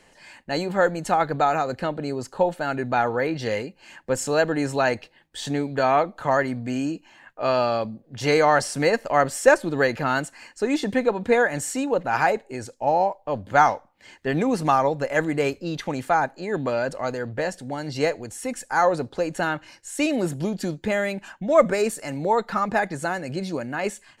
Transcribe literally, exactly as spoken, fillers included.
Now, you've heard me talk about how the company was co-founded by Ray J, but celebrities like Snoop Dogg, Cardi B, uh, J R Smith are obsessed with Raycons, so you should pick up a pair and see what the hype is all about. Their newest model, the Everyday E twenty-five earbuds, are their best ones yet, with six hours of playtime, seamless Bluetooth pairing, more bass, and more compact design that gives you a nice